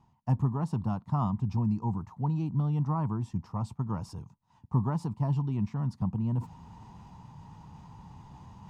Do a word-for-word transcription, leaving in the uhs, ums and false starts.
at Progressive dot com to join the over twenty-eight million drivers who trust Progressive. Progressive Casualty Insurance Company and